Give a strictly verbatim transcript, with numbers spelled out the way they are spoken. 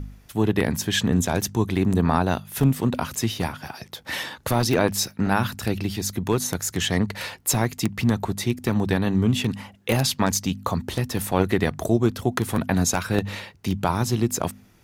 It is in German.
wurde der inzwischen in Salzburg lebende Maler fünfundachtzig Jahre alt. Quasi als nachträgliches Geburtstagsgeschenk zeigt die Pinakothek der Modernen München erstmals die komplette Folge der Probedrucke von einer Sache, die Baselitz auf